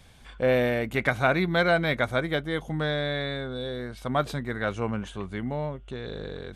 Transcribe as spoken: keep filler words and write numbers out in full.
Ε, και καθαρή ημέρα, ναι, καθαρή, γιατί έχουμε, ε, σταμάτησαν και εργαζόμενοι στο Δήμο και